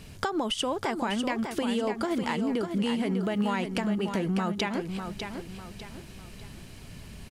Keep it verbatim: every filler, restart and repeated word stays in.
Có một số tài khoản đăng video có hình ảnh được ghi hình bên ngoài căn biệt thự màu trắng.